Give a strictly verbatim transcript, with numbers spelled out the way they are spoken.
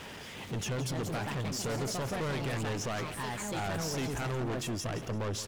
In terms of the back-end server software, again, there's like uh, cPanel, which is like the most